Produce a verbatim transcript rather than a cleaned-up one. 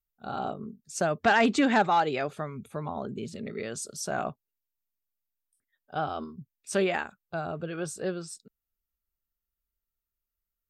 Um, so, but I do have audio from, from all of these interviews. So, um, so yeah, uh, but it was, it was,